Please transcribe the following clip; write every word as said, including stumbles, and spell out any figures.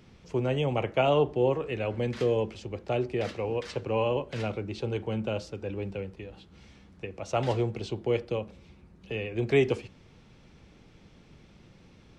Fue un año marcado por el aumento presupuestal que aprobó, se aprobó en la rendición de cuentas del veinte veintidós. Pasamos de un presupuesto, eh, de un crédito fiscal